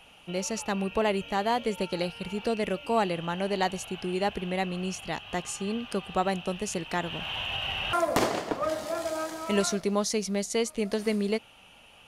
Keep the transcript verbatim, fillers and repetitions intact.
Esa está muy polarizada desde que el ejército derrocó al hermano de la destituida primera ministra, Thaksin, que ocupaba entonces el cargo. En los últimos seis meses, cientos de miles